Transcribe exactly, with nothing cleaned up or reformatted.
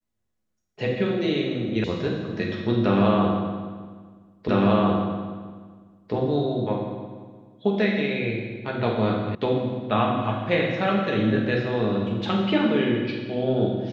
대표님이거든? 근데 두 분 다, 다 너무 막 호되게 한다고, 하- 너무 남 앞에 사람들 있는 데서 좀 창피함을 주고,